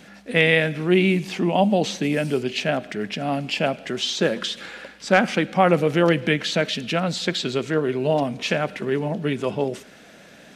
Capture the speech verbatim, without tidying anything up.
and read through almost the end of the chapter, John chapter six. It's actually part of a very big section. John six is a very long chapter. We won't read the whole thing.